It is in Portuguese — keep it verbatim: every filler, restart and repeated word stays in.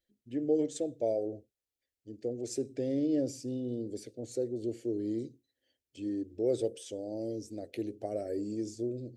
de Morro de São Paulo. Então você tem assim, você consegue usufruir de boas opções naquele paraíso